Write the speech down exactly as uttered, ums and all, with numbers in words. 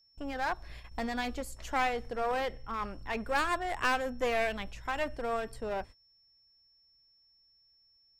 it up, and then I just try to throw it. Um, I grab it out of there and I try to throw it to a